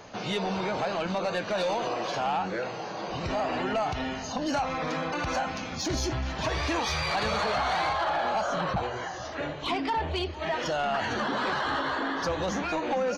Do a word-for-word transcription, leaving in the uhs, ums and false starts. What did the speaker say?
이의 몸무게가 과연 얼마가 될까요? 자, 비가 올라섭니다. 자, 칠십팔 킬로그램. 가려보세요. 맞습니다. 발가락도 이쁘다. 자, 저것은 또 뭐예요?